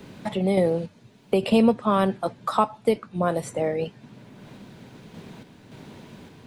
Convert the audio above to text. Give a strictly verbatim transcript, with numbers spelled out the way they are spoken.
afternoon, they came upon a Coptic monastery.